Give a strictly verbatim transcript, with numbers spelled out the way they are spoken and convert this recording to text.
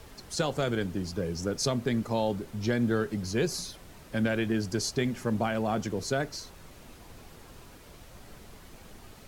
self-evident these days that something called gender exists and that it is distinct from biological sex?